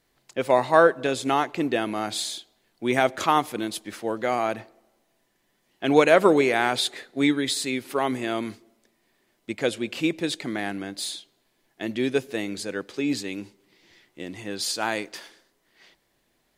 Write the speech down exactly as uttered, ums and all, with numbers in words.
If our heart does not condemn us, we have confidence before God. And whatever we ask, we receive from Him because we keep His commandments and do the things that are pleasing in His sight.